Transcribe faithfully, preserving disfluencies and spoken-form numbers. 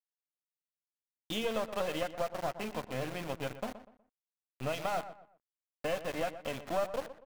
Y el otro sería cuatro más cinco, que es el mismo, ¿cierto? No hay más. Entonces sería el cuatro